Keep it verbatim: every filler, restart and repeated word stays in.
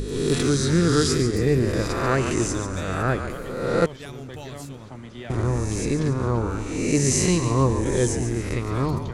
It was university in the hike is on the hike. No, in the road, in the same road as the thing road.